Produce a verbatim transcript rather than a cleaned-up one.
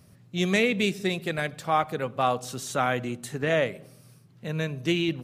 You may be thinking I'm talking about society today, and indeed